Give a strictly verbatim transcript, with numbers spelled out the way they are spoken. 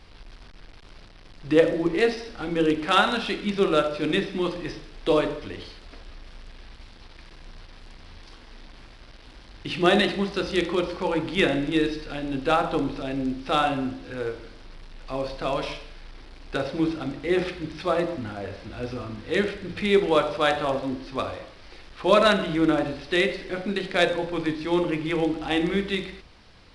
Der U S-amerikanische Isolationismus ist deutlich. Ich meine, ich muss das hier kurz korrigieren. Hier ist ein Datums-, ein Zahlenaustausch. Das muss am elften zweiten heißen, also am elften Februar zweitausendzwei. Fordern die United States Öffentlichkeit, Opposition, Regierung einmütig,